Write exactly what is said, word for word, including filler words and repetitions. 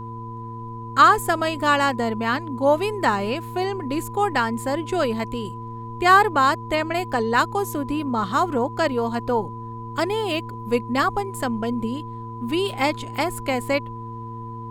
આ સમયગાળા દરમિયાન ગોવિંદાએ ફિલ્મ ડિસ્કો ડાન્સર જોઈ હતી, ત્યારબાદ તેમણે કલાકો સુધી મહાવરો કર્યો હતો અને એક વિજ્ઞાપન સંબંધી વીએચએસ કેસેટ